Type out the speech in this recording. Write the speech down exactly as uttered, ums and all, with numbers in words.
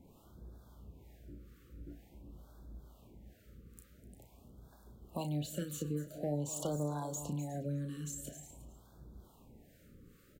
When your sense of your core is stabilized in your awareness,